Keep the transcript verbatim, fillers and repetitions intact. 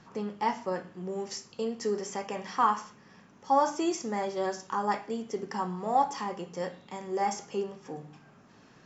effort moves into the second half, policies measures are likely to become more targeted and less painful.